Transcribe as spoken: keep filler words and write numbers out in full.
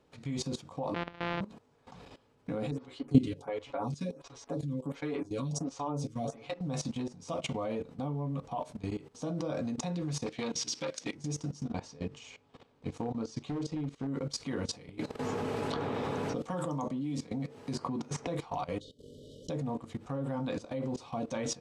computers for quite a long time. Anyway, here's a Wikipedia page about it. Steganography is the art and science of writing hidden messages in such a way that no one apart from the sender and intended recipient suspects the existence of the message. They form a security through obscurity. So the program I'll be using is called StegHide, a steganography program that is able to hide data